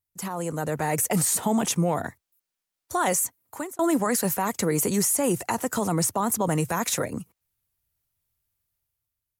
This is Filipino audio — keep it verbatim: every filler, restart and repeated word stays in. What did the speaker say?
Italian leather bags, and so much more. Plus, Quince only works with factories that use safe, ethical, and responsible manufacturing.